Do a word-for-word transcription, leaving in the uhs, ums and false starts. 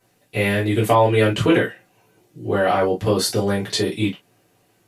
And you can follow me on Twitter, where I will post the link to each